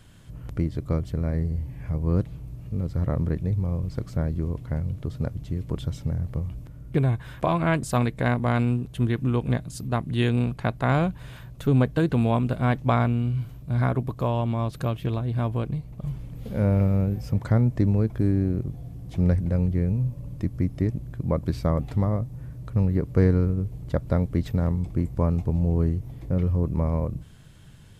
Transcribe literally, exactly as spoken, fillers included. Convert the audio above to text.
ពីសាកលវិទ្យាល័យ Harvard នៅសហរដ្ឋអាមេរិកនេះមកសិក្សាយកខាងទស្សនវិជ្ជាពុទ្ធសាសនាបងគឺណាព្រះអង្គអាចសង្ឃដីកាបានជម្រាបលោកអ្នកស្ដាប់យើងថាតើធ្វើម៉េចទៅទំមទៅអាចបានអាហារូបករណ៍មកសាកលវិទ្យាល័យ Harvard នេះបងអឺសំខាន់ទីមួយគឺចំណេះដឹងយើងទីពីរទៀតគឺបទពិសោធន៍ថ្មក្នុងរយៈពេលចាប់តាំងពីឆ្នាំពីរពាន់ប្រាំមួយរហូតមក